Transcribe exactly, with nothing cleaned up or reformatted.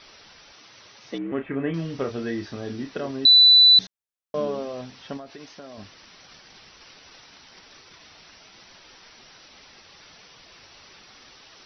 sem motivo nenhum pra fazer isso, né? Literalmente só chamar atenção.